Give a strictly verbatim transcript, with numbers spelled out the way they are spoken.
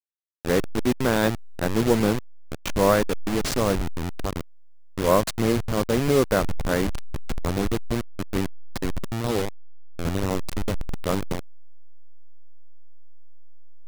The aged man and the woman tried to be aside in tunnel. You asked me how they knew about the cave. I knew the constantly seeking more, and the answer was, don't know.